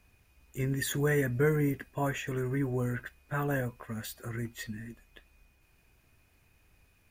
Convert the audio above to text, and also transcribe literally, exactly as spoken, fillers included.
In this way a buried, partially reworked paleocrust originated.